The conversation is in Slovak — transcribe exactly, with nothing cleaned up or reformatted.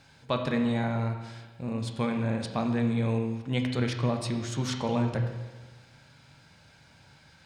Opatrenia spojené s pandémiou, niektorí školáci už sú v škole, tak